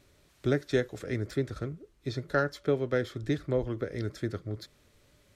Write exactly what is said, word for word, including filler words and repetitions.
Blackjack of eenentwintigen is een kaartspel waarbij je zo dicht mogelijk bij eenentwintig moet.